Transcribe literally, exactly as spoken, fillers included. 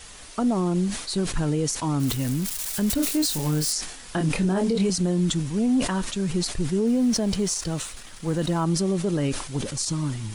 Anon Sir Pelleas armed him, and took his horse, and commanded his men to bring after his pavilions and his stuff where the Damsel of the Lake would assign.